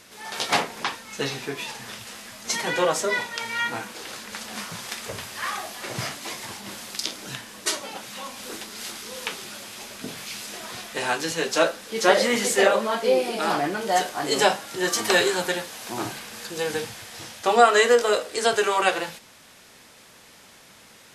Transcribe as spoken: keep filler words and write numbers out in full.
사진 봅시다. 지탄 돌았어? 아. 네, 앉으세요. 자, 잘 지내셨어요? 엄마한테 인사 맺는데. 인사, 인사, 지태야, 인사드려. 어. 큰절들. 동건아, 너희들도 인사드려 오라 그래.